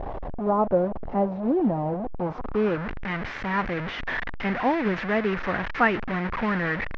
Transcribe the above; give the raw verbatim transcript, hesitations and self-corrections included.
Robber, as you know, is big and savage, and always ready for a fight when cornered.